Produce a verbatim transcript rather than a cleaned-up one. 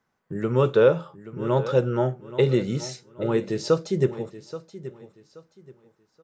Le moteur, l'entraînement et l'hélice ont été sortis des projets.